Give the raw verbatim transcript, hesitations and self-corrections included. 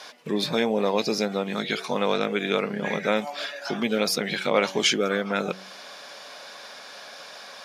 روزهای ملاقات زندانیها که خانواده‌ام به دیدارم میآمدند خوب میدانستم که خبر خوشی برایم ندارند.